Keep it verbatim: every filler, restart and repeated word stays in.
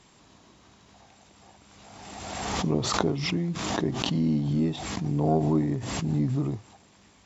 расскажи какие есть новые игры